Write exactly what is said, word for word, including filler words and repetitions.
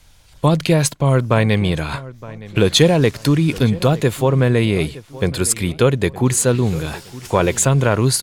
Podcast Powered by Nemira. Plăcerea lecturii în toate formele ei, pentru scriitori de cursă lungă, cu Alexandra Rus